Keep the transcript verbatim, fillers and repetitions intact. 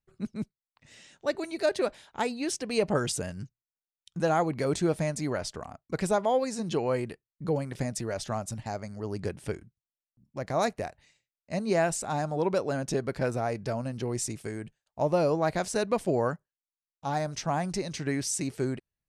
Like when you go to a, I used to be a person that I would go to a fancy restaurant because I've always enjoyed going to fancy restaurants and having really good food. Like I like that. And yes, I am a little bit limited because I don't enjoy seafood. Although, like I've said before, I am trying to introduce seafood